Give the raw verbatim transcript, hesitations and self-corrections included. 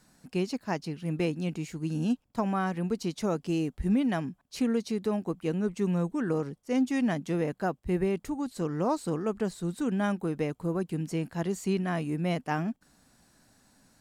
게지카지 림베 녀디슈기 통마 림부치 초기 비민남 칠루치동급 영업중어굴로 센주나 조웨가 베베 투구소 로소 롭다 수주 난괴베 고바 겸제 가르시나 유메당